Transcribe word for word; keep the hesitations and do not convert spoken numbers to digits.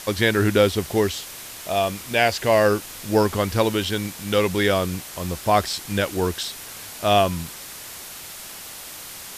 Alexander, who does, of course, um, NASCAR work on television, notably on, on the Fox networks. Um,